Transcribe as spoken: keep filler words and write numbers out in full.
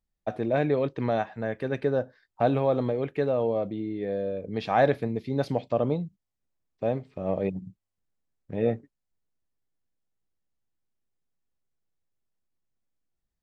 بتاعت الاهلي، وقلت ما احنا كده كده. هل هو لما يقول كده هو بي مش عارف ان في ناس محترمين؟ فاهم ف يعني ايه.